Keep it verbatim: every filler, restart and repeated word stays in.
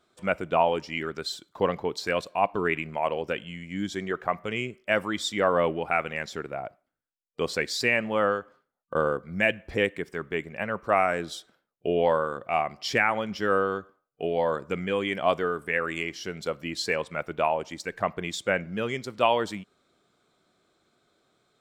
methodology or this quote unquote sales operating model that you use in your company, every C R O will have an answer to that. They'll say Sandler or MedPick if they're big in enterprise, or um, Challenger, or the million other variations of these sales methodologies that companies spend millions of dollars a year